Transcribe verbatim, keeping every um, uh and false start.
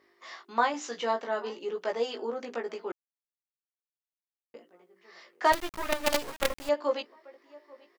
my சுஜாத்ராவில் இருப்பதை உறுதிப்படுத்திக் கொள் கல்விக்கூடங்களை உட்படுத்திய கோவிட்